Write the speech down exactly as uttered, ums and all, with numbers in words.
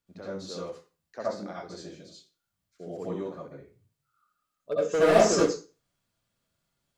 in terms of customer acquisitions for, for your company? For us, it's